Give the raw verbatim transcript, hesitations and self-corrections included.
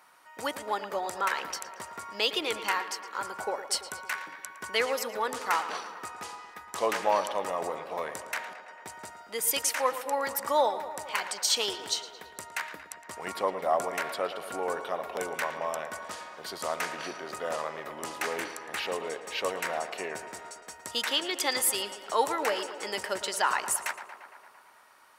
with one goal in mind: make an impact on the court. There was one problem. Coach Barnes told me I wouldn't play. The six foot four forward's goal had to change. When he told me that I wouldn't even touch the floor, it kind of played with my mind. And since I need to get this down, I need to lose weight and show that, show him that I care. He came to Tennessee overweight in the coach's eyes.